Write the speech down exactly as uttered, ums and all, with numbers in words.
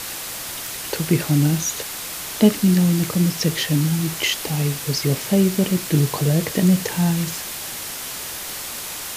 To be honest, let me know in the comment section which tie was your favorite. Do you collect any ties?